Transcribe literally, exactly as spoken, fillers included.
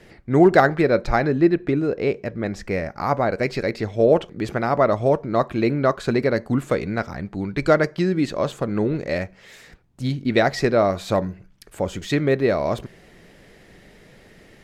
Nogle gange bliver der tegnet lidt et billede af, at man skal arbejde rigtig, rigtig hårdt. Hvis man arbejder hårdt nok, længe nok, så ligger der guld for enden af regnbuen. Det gør der givetvis også for nogle af de iværksættere, som får succes med det, og også